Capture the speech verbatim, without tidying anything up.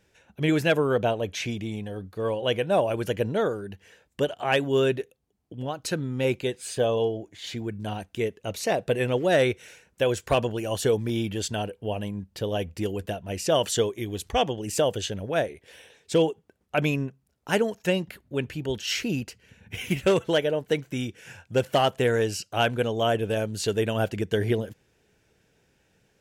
I mean, it was never about like cheating or girl. Like, no, I was like a nerd, but I would want to make it so she would not get upset. But in a way, that was probably also me just not wanting to like deal with that myself. So it was probably selfish in a way. So, I mean, I don't think when people cheat, you know, like I don't think the the thought there is I'm going to lie to them so they don't have to get their healing.